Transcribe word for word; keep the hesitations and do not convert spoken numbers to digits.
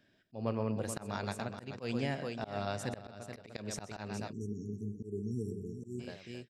momen-momen bersama anak-anak tadi poinnya uh, saya dapat ketika misalkan berarti